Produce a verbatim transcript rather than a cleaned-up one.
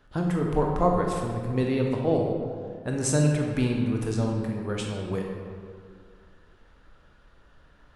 I'm to report progress from the Committee of the Whole, and the senator beamed with his own congressional wit.